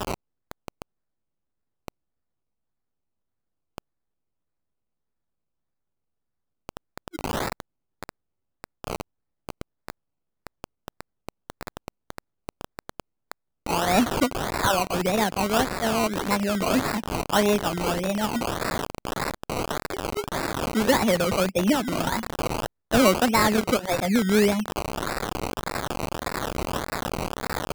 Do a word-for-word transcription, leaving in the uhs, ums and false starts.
Tao là tôi để là tao rớt cho nhanh hơn mỗi tao đi còn ngồi lên nó nhưng lại hiểu đội khối tính học rồi ạ tôi hồi con đau luôn phượng này đánh vui vui anh